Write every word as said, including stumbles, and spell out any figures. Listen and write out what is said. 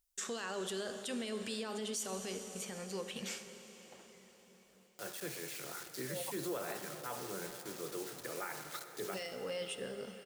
出来了，我觉得就没有必要再去消费以前的作品。呃，确实是啊，其实续作来讲，大部分的续作都是比较烂的，对吧？对，我也觉得。